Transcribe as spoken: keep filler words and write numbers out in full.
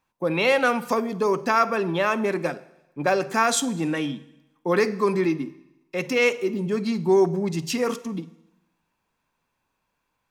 ko nenan fawi dow tabal nyamirgal ngal kasuji nayi o reggodiri ɗi ete eɗi jogi goobuji certuɗi.